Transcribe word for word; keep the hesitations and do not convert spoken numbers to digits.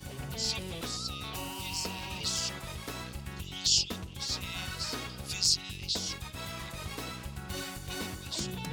Se você fizer isso, isso vocês fizer isso.